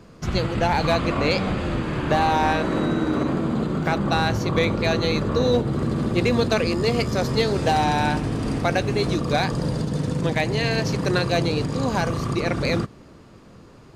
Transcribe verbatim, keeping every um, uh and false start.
Udah agak gede dan kata si bengkelnya itu jadi motor ini exhaustnya udah pada gede juga, makanya si tenaganya itu harus di R P M